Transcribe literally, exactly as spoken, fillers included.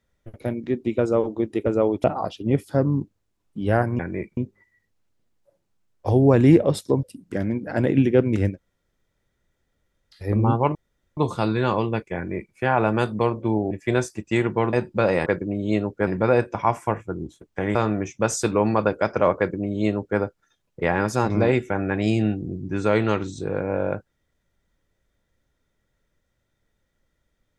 كان جدي كذا وجدي كذا وبتاع عشان يفهم يعني يعني هو ليه اصلا يعني انا ايه اللي جابني هنا. طب ما فاهمني؟ برضه خليني اقول لك، يعني في علامات برضه، في ناس كتير برضه بدأت بقى يعني اكاديميين وكده بدأت تحفر في ال- في التاريخ، مثلاً مش بس اللي هم دكاترة واكاديميين وكده. يعني مثلا مم. هتلاقي فنانين، ديزاينرز،